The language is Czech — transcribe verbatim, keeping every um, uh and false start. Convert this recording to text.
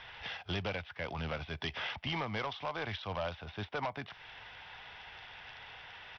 Liberecké univerzity. Tým Miroslavy Rysové se systematicky